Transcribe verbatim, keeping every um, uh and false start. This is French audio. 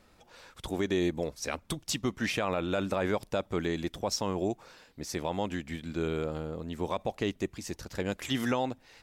Vous trouvez des... Bon, c'est un tout petit peu plus cher. Là, là le driver tape les, les trois cents euros. Mais c'est vraiment du... du de, euh, au niveau rapport qualité-prix, c'est très très bien. Cleveland,